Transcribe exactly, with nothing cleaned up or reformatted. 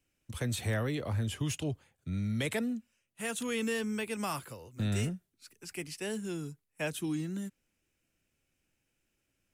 prins Harry og hans hustru Meghan. Hertuginde Meghan Markle. Men mm. det skal de stadig hedde hertuginde.